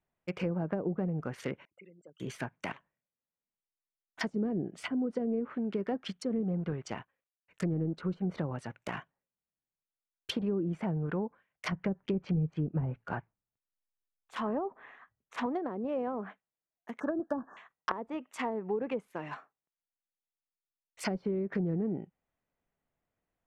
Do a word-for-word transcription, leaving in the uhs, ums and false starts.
대화가 오가는 것을 들은 적이 있었다. 하지만 사무장의 훈계가 귓전을 맴돌자 그녀는 조심스러워졌다. 필요 이상으로 가깝게 지내지 말 것. 저요? 저는 아니에요. 그러니까 아직 잘 모르겠어요. 사실 그녀는